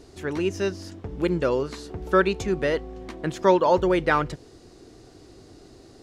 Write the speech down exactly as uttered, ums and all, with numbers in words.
releases, Windows, thirty-two bit, and scrolled all the way down to